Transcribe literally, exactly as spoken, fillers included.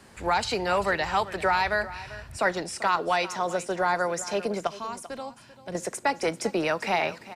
Rushing over to help the driver, Sergeant Scott White tells us the driver was taken to the hospital, but is expected to be okay.